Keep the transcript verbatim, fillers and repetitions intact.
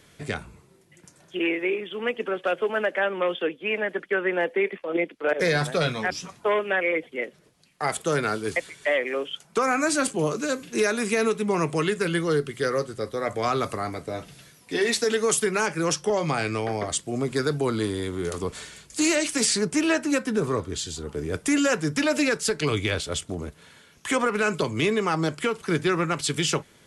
Γυρίζουμε και προσπαθούμε να κάνουμε όσο γίνεται πιο δυνατή τη φωνή του Προέδρου. Ε, αυτό εννοούσα. Αυτό είναι αλήθεια. Αυτό είναι αλήθεια. Επιτέλους. Τώρα να σας πω, δε, η αλήθεια είναι ότι μονοπολείται λίγο η επικαιρότητα τώρα από άλλα πράγματα και είστε λίγο στην άκρη, ως κόμμα εννοώ, ας πούμε, και δεν πολύ αυτό. Τι, έχετε, τι λέτε για την Ευρώπη εσείς, ρε παιδιά, τι λέτε, τι λέτε για τις εκλογές, ας πούμε. Ποιο πρέπει να είναι το μήνυμα, με ποιο κριτήριο πρέπει να ψηφίσει ο